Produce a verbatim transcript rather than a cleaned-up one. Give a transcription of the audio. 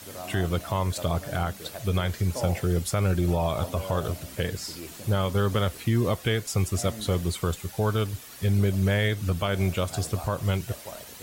of the Comstock Act, the nineteenth century obscenity law, at the heart of the case. Now, there have been a few updates since this episode was first recorded. In mid-May, the Biden Justice Department